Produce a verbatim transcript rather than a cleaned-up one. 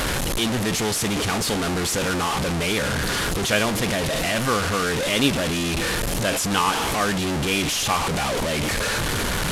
individual city council members that are not the mayor, which I don't think I've ever heard anybody that's not already engaged talk about. Like,